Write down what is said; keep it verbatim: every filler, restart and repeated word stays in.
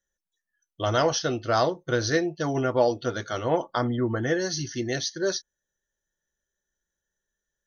La nau central presenta una volta de canó amb llumeneres i finestres.